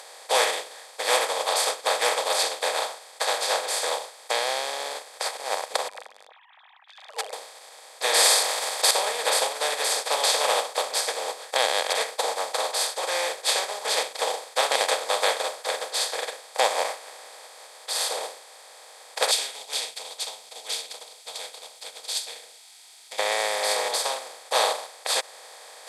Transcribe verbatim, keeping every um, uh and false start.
ぽい夜の遊び、まあ、夜の街みたいな感じなんですよ。で、そういうのそんなに別に楽しまなかったんですけど、結構なんかそこで中国人と何人かで仲良くなったりとかして、そう、中国人と韓国人と仲良くなったりとかして、そうさんまあ